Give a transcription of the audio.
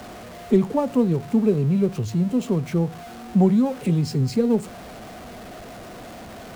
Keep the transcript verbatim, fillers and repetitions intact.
El cuatro de octubre de mil ochocientos ocho murió el licenciado